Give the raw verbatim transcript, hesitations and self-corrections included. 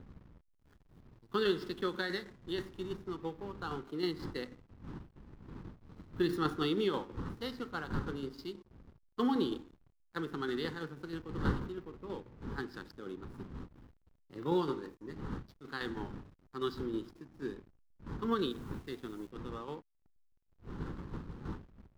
このようにして教会でイエス・キリストのご降誕を記念してクリスマスの意味を聖書から確認し、共に神様に礼拝を捧げることができることを感謝しております。午後のですね、祝会も楽しみにしつつ、共に聖書の御言葉を